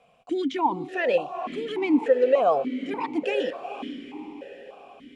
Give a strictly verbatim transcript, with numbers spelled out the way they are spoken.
Call John, Fanny. Call them in from the mill. They're at the gate.